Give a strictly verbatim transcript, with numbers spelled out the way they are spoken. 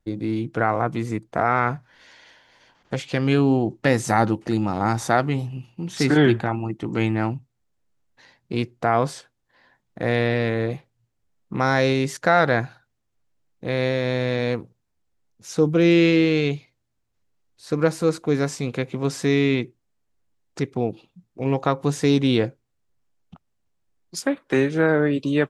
de ir pra lá visitar. Acho que é meio pesado o clima lá, sabe? Não sei Sei. explicar muito bem, não. E tal. É... Mas, cara, é... sobre... sobre as suas coisas assim, o que é que você, tipo, um local que você iria? Com certeza eu iria